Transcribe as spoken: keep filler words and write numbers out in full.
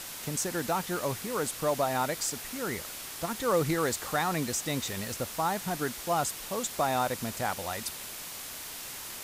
consider Doctor Ohhira's probiotics superior. Doctor Ohhira's crowning distinction is the five hundred plus postbiotic metabolites